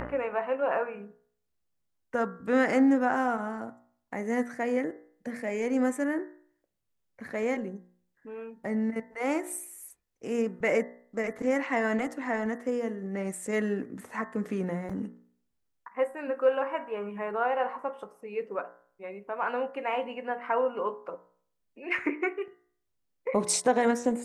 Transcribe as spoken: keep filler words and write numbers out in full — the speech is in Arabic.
كان هيبقى حلو قوي. طب بما ان بقى عايزين نتخيل، تخيلي مثلا، تخيلي مم. ان الناس إيه بقت بقت هي الحيوانات والحيوانات هي الناس، هي اللي بتتحكم فينا يعني. احس ان كل واحد يعني هيتغير على حسب شخصيته بقى، يعني فاهمة، انا ممكن عادي جدا اتحول لقطة. وبتشتغلي مثلا